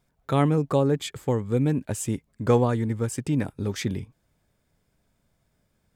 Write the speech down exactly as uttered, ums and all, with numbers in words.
Carmel college four women ꯑꯁꯤ ꯒꯣꯋꯥ ꯌꯨꯅꯤꯚꯔꯁꯤꯇꯤꯅ ꯂꯧꯁꯤꯜꯂꯤ꯫